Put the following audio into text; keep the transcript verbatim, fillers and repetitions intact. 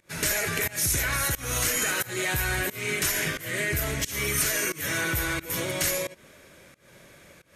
perché siamo italiani e non ci fermiamo.